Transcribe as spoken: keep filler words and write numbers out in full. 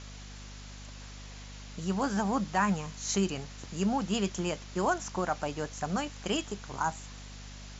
Его зовут Даня Ширин, ему девять лет, и он скоро пойдет со мной в третий класс.